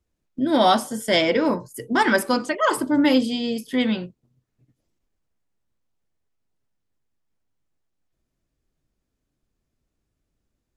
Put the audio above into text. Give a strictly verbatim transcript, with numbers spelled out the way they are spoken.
Nossa, sério? Mano, mas quanto você gasta por mês de streaming?